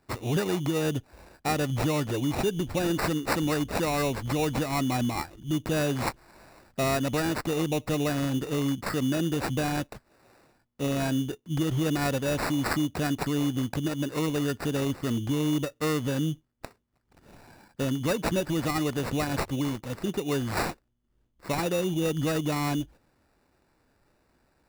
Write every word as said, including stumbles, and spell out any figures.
really good out of Georgia. We should be playing some, some Ray Charles, Georgia on my mind, because uh, Nebraska able to land a tremendous back and get him out of S E C country. The commitment earlier today from Gabe Ervin. And Greg Smith was on with us last week. I think it was Friday we had Greg on.